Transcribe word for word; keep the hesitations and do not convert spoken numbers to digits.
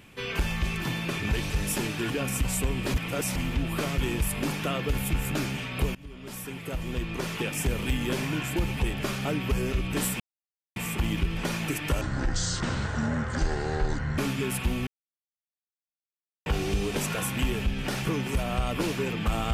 Déjense de gas y son ricas y bruja, les gusta ver sufrir. Cuando uno es en carne propia se ríen muy fuerte al verte sufrir. Te están no les gusta. Ahora estás bien rodeado de hermanos.